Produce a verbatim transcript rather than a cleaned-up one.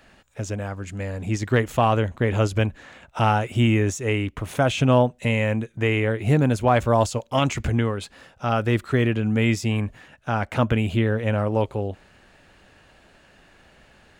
as an average man. He's a great father, great husband. Uh, he is a professional, and they are, him and his wife are also entrepreneurs. Uh, they've created an amazing uh, company here in our local